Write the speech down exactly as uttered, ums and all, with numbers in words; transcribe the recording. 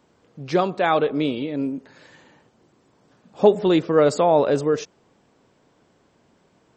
jumped out at me, and hopefully for us all as we're